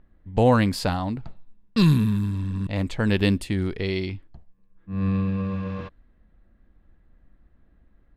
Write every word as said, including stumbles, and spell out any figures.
boring sound mm. and turn it into a